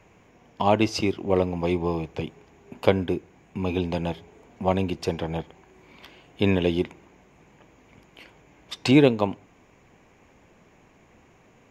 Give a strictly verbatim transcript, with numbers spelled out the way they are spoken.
ஆடிச்சீர் வழங்கும் வைபவத்தை கண்டு மகிழ்ந்தனர், வணங்கிச் சென்றனர். இந்நிலையில் ஸ்ரீரங்கம்